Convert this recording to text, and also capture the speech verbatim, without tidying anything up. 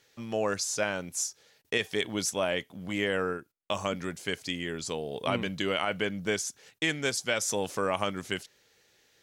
more sense if it was like, we're one hundred fifty years old. Mm. I've been doing, I've been this in this vessel for one hundred fifty